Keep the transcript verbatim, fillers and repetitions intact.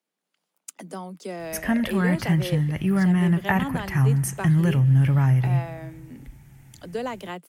Donc, euh, it's come to our attention that you are a man of adequate talents and little notoriety. Euh, de la grat-